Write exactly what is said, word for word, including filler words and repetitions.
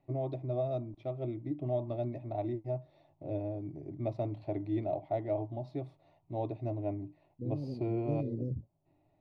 ونقعد احنا بقى نشغل البيت ونقعد نغني احنا عليها. آه، مثلا خارجين او حاجة او في مصيف، نقعد احنا نغني. ده بس ده رايق ده.